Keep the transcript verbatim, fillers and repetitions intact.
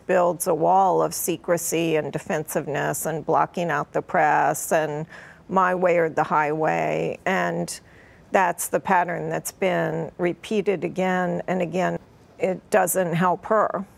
builds a wall of secrecy and defensiveness and blocking out the press and my way or the highway. And that's the pattern that's been repeated again and again. It doesn't help her.